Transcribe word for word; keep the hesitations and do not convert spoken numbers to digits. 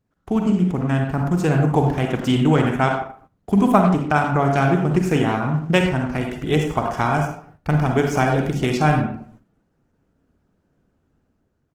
ผู้ที่มีผลงานทำพจนานุกรมไทยกับจีนด้วยนะครับคุณผู้ฟังติดตามรอยจารึกบันทึกสยามได้ทางไทย พี บี เอส Podcast ทั้งทางเว็บไซต์และแอปพลิเคชัน